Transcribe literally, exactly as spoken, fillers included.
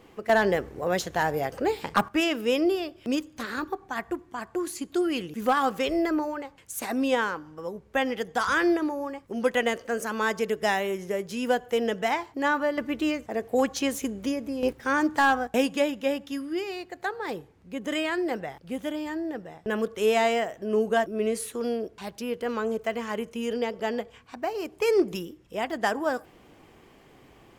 කරන්න අවශ්‍යතාවයක් නැහැ. අපේ වෙන්නේ මේ තාම පටු පටු සිතුවිලි. විවාහ වෙන්නම ඕන. සැමියා උපැන්නට දාන්නම ඕන. උඹට නැත්තම් සමාජයට ජීවත් වෙන්න බෑ. නාවල පිටියේ අර කෝච්චිය සිද්ධියේදී ඒ කාන්තාව එයි ගෙයි ගෙයි කිව්වේ ඒක තමයි. ගෙදර යන්න බෑ. ගෙදර යන්න බෑ. නමුත් ඒ අය නූගත් මිනිස්සුන් හැටියට මං හිතන්නේ හරි තීරණයක් ගන්න. හැබැයි එතෙන්දී එයාට දරුවා